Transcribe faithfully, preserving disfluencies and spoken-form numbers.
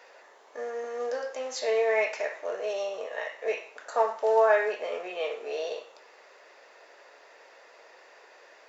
Mm, do things very, very carefully. Like read compo, I read and read and read.